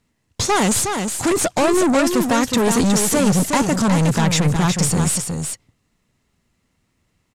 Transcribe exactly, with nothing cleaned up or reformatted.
Plus, Quince only works with factories that use safe and ethical manufacturing practices.